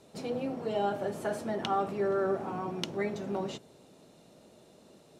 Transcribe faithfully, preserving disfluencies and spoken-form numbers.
Continue with assessment of your um, range of motion.